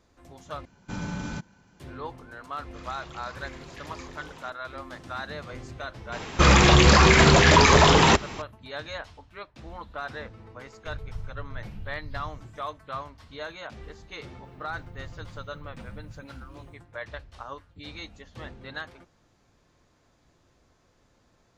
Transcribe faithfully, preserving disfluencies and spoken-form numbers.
पोशाक लोक निर्माण विभाग आगरा के समस्त खंड कार्यालयों में कार्य बहिष्कार पर किया गया। उपयुक्त पूर्ण कार्य बहिष्कार के क्रम में पेन डाउन चौक डाउन किया गया। इसके उपरांत तहसील सदन में विभिन्न संगठनों की बैठक आहूत की गई, जिसमें दिनांक